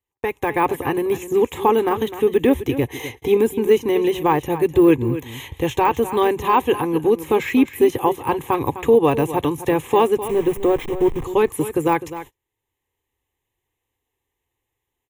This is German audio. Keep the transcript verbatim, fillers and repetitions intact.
Da gab es eine nicht so tolle Nachricht für Bedürftige. Die müssen sich nämlich weiter gedulden. Der Start des neuen Tafelangebots verschiebt sich auf Anfang Oktober. Das hat uns der Vorsitzende des Deutschen Roten Kreuzes gesagt.